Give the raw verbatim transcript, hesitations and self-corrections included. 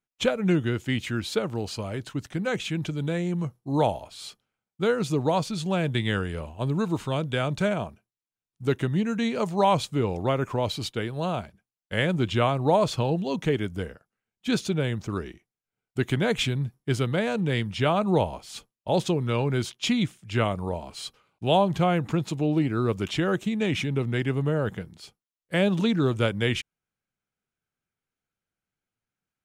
Chattanooga features several sites with connection to the name Ross. There's the Ross's Landing area on the riverfront downtown, the community of Rossville right across the state line, and the John Ross home located there, just to name three. The connection is a man named John Ross, also known as Chief John Ross, longtime principal leader of the Cherokee Nation of Native Americans, and leader of that nation